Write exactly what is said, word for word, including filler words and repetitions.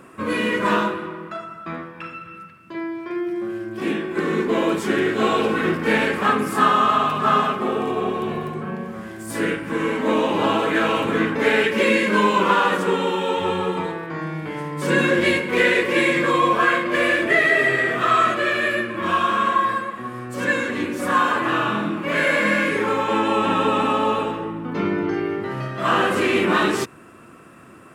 기쁘고 즐거울 때 감사하고 슬프고 어려울 때 기도하죠. 주님께 기도할 때 늘 하는 말 주님 사랑해요. 하지만